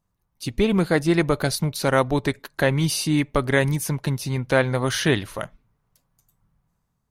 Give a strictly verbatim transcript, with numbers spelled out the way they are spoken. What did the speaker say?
Теперь мы хотели бы коснуться работы Комиссии по границам континентального шельфа.